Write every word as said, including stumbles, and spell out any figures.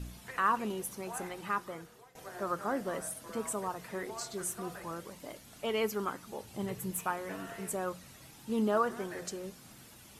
avenues to make something happen. But regardless, it takes a lot of courage to just move forward with it. It is remarkable, and it's inspiring, and so you know a thing or two.